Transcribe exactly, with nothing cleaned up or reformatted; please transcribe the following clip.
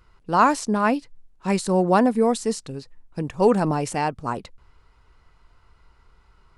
Last night I saw one of your sisters and told her my sad plight.